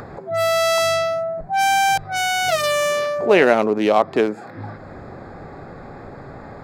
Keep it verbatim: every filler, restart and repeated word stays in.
Play around with the octave.